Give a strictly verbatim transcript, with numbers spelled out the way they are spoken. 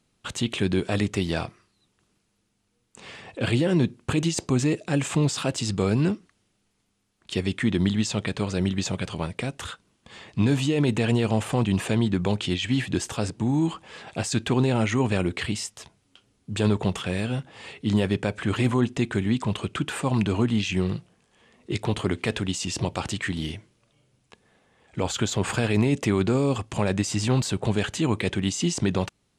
Article de Aletheia. Rien ne prédisposait Alphonse Ratisbonne, qui a vécu de mille huit cent quatorze à mille huit cent quatre-vingt-quatre, neuvième et dernier enfant d'une famille de banquiers juifs de Strasbourg, à se tourner un jour vers le Christ. Bien au contraire, il n'y avait pas plus révolté que lui contre toute forme de religion et contre le catholicisme en particulier. Lorsque son frère aîné, Théodore, prend la décision de se convertir au catholicisme et d'entrer